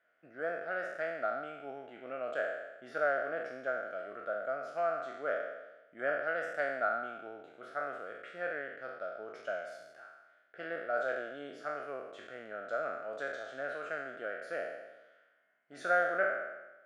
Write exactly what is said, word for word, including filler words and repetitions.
유엔 팔레스타인 난민구호기구는 어제 이스라엘군의 중장비가 요르단강 서안지구에 유엔 팔레스타인 난민구호기구 사무소에 피해를 입혔다고 주장했습니다. 필립 라자리니 사무소 집행위원장은 어제 자신의 소셜미디어 X에 이스라엘군의